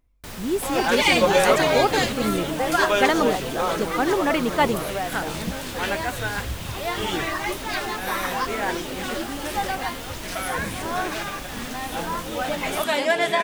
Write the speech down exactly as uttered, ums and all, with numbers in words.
ஈஸியா ஜெயிச்சு ஓட்டத்துக்கு திரும்பி கிளம்புங்க. என் கண்ணு முன்னாடி நிக்காதீங்க.